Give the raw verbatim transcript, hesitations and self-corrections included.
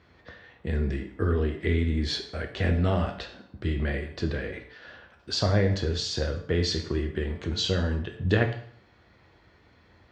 in the early eighties uh, cannot be made today. Scientists have basically been concerned decades